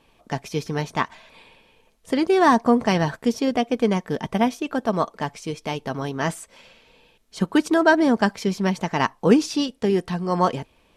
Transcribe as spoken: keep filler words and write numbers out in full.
学習しました。それでは今回は復習だけでなく新しいことも学習したいと思います。食事の場面を学習しましたから、美味しいという単語もや